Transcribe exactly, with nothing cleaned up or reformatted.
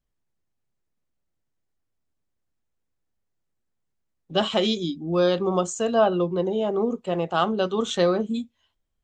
ده حقيقي، والممثلة اللبنانية نور كانت عاملة دور شواهي